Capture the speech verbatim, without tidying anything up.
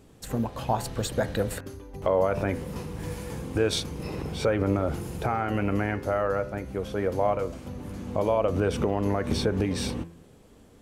From a cost perspective? Oh, I think this, saving the time and the manpower, I think you'll see a lot of, a lot of this going, like you said, these